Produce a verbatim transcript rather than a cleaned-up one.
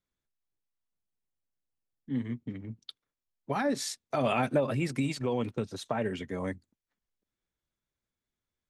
hmm hmm Why is oh I no he's he's going because the spiders are going.